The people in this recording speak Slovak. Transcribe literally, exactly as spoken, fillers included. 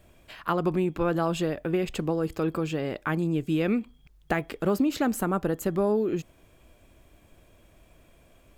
alebo by mi povedal, že vieš čo, bolo ich toľko, že ani neviem, tak rozmýšľam sama pred sebou,